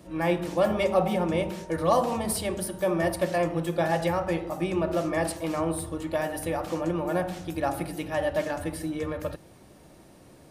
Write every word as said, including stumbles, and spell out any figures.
Night one में अभी हमें रॉ वुमेन्स चैंपियनशिप का मैच का टाइम हो चुका है, जहां पे अभी मतलब मैच अनाउंस हो चुका है। जैसे आपको मालूम होगा ना कि ग्राफिक्स दिखाया जाता है, ग्राफिक्स ये हमें पता